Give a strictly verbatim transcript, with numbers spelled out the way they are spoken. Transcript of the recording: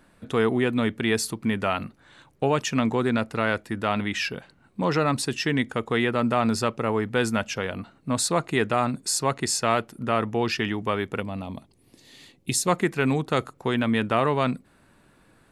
To je ujedno i prijestupni dan. Ova će nam godina trajati dan više. Možda nam se čini kako je jedan dan zapravo i beznačajan, no svaki je dan, svaki sat dar Božje ljubavi prema nama. I svaki trenutak koji nam je darovan